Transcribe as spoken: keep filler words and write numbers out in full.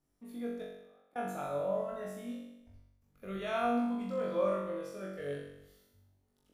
Fíjate, cansadón y así, pero ya ando un poquito mejor con esto de que